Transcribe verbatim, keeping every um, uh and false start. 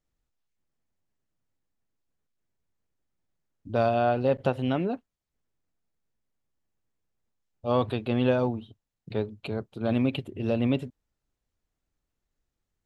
ده اللي هي بتاعت النملة. اه كانت جميلة قوي. كانت كانت الانيميتد الانيميتد